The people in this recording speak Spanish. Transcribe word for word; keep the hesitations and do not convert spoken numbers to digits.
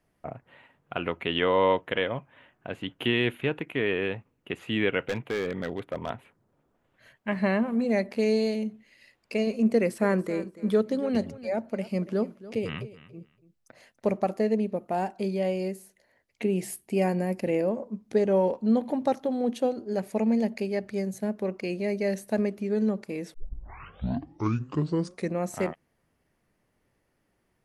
a, a lo que yo creo. Así que fíjate que, que sí, de repente me gusta más. Ajá, mira, qué, qué interesante. Yo tengo una tía, por ejemplo, que Ujú. eh, por parte de mi papá, ella es cristiana, creo, pero no comparto mucho la forma en la que ella piensa porque ella ya está metido en lo que es. Hay cosas que no Ah, acepta.